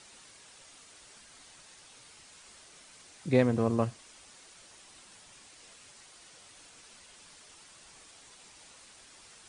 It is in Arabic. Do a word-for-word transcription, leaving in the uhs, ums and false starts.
جامد والله.